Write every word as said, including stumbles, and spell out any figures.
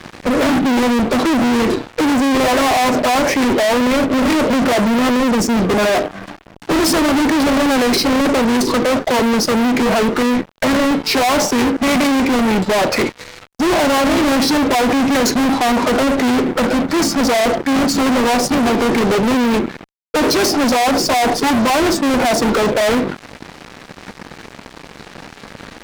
थे। वो अवामी national party के असली खान खटर के अड़तीस हजार तीन सौ नवासी वोटों के बदले में पच्चीस हजार सात सौ बाईस वोट हासिल कर पाए